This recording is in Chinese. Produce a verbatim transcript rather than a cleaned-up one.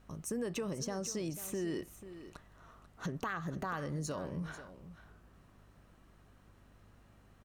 真的就很像是一次很大很大的那种